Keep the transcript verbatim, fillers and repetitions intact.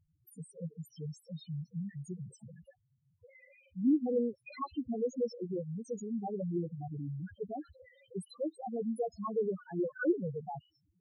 Das ist das schon ein Sicherheitsthema. Wie haben Kapitalismus und die Russe sind, weil wir hier gerade nachgedacht, es trifft aber dieser Tage noch eine andere Debatte.